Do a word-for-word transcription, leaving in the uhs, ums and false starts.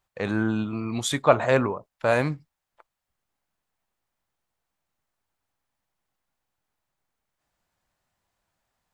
الموسيقى الحلوة، فاهم؟